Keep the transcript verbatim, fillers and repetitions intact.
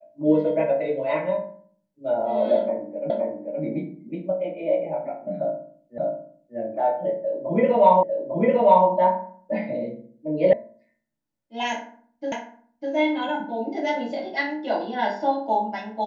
mua xong ra cà phê ngồi ăn á, mà đợt này đợt này nó bị mít mít mất cái cái cái hoạt động đó. Làm sao có thể tự không biết nó có ngon không biết nó có ngon không ta. Mình nghĩ là là thực, thực ra nó là cốm, thực ra mình sẽ thích ăn kiểu như là xôi cốm, bánh cốm